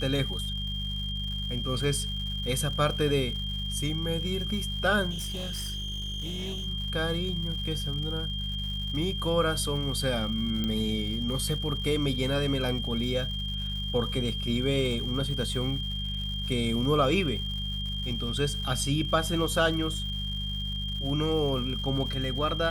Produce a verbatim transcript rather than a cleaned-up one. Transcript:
de lejos. Entonces esa parte de sin medir distancias y un cariño que saldrá mi corazón, o sea, me, no sé por qué me llena de melancolía, porque describe una situación que uno la vive. Entonces así pasen los años, uno como que le guarda